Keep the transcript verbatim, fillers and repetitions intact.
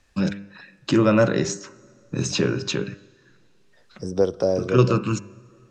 A ver, quiero ganar esto. Es chévere, es chévere. Es verdad, es ¿Por qué lo verdad. tratas?